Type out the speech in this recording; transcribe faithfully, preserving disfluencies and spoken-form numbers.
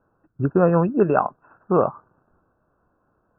一个月用一两次，